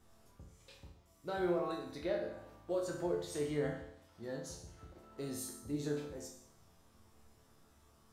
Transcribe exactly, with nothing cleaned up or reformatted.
Now we want to link them together. What's important to say here, Jens, is these are, is